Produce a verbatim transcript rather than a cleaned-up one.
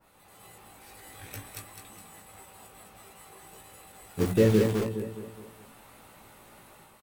The desert